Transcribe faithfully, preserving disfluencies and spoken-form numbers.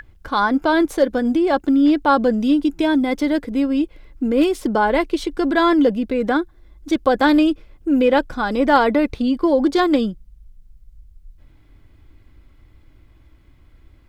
खान पान सरबंधी अपनियें पाबंदियें गी ध्यानै च रखदे होई में इस बारै किश घबरान लगी पेदा आं जे पता नेईं मेरा खाने दा आर्डर ठीक होग जां नेईं।